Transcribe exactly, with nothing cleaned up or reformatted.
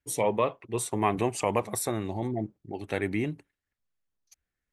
صعوبات. بص، هم عندهم صعوبات اصلا ان هم مغتربين.